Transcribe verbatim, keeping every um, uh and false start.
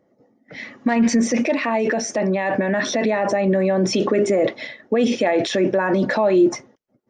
Maent yn sicrhau gostyngiad mewn allyriadau nwyon tŷ gwydr, weithiau trwy blannu coed.